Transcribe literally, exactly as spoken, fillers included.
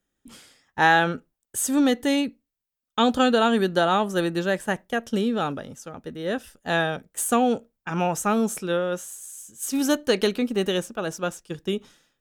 Euh, si vous mettez entre un dollar et huit dollars, vous avez déjà accès à quatre livres, en, bien sûr en P D F, euh, qui sont, à mon sens, là, si vous êtes quelqu'un qui est intéressé par la cybersécurité,